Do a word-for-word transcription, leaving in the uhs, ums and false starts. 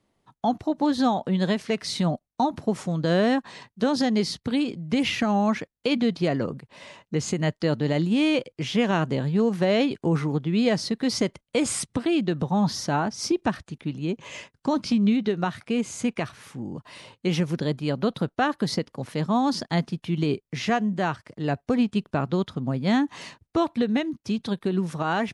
en proposant une réflexion en profondeur dans un esprit d'échange et de dialogue. Le sénateur de l'Allier, Gérard Deriot, veille aujourd'hui à ce que cet esprit de Bransat, si particulier, continue de marquer ses carrefours. Et je voudrais dire d'autre part que cette conférence, intitulée « Jeanne d'Arc, la politique par d'autres moyens », porte le même titre que l'ouvrage